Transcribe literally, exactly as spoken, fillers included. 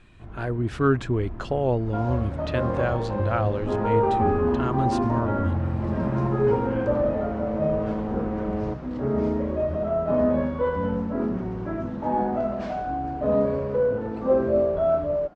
I refer to a call loan of ten thousand dollars made to Thomas Merwin.